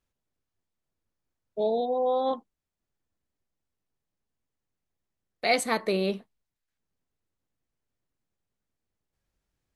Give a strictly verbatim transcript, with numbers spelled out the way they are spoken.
Oh, P S H T.